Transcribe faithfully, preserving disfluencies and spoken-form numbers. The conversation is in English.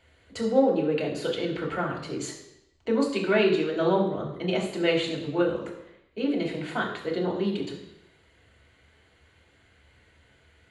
To warn you against such improprieties. They must degrade you in the long run in the estimation of the world, even if in fact they do not lead you to